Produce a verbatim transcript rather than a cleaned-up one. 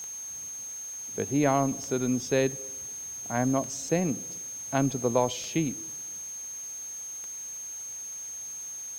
But he answered and said, I am not sent unto the lost sheep